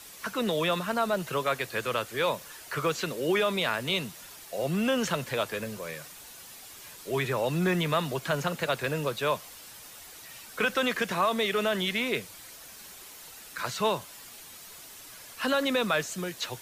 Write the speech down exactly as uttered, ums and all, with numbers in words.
작은 오염 하나만 들어가게 되더라도요, 그것은 오염이 아닌 없는 상태가 되는 거예요. 오히려 없느니만 못한 상태가 되는 거죠. 그랬더니 그 다음에 일어난 일이 가서 하나님의 말씀을 적게